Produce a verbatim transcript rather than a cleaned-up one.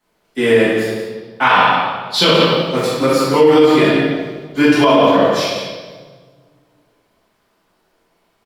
it out. So let's let's go over those again. The dwell approach.